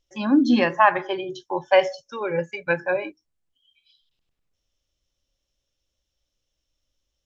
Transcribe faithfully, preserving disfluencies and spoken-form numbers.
em um dia, sabe? Aquele, tipo, fast tour, assim, basicamente.